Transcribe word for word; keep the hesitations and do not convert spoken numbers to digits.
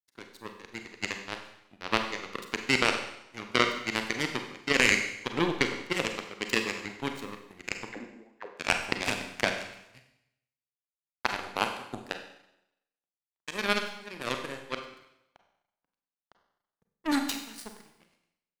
davanti alla prospettiva di un grosso finanziamento, un quartiere, qualunque quartiere potrebbe chiedere l'impulso sarà Fogliani in casa. Ha rubato un cane. Era la signorina oltre a non ci posso credere.